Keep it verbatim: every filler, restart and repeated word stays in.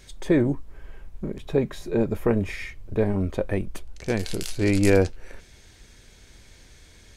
It's two, which takes uh, the French down to eight. Okay, so it's the uh,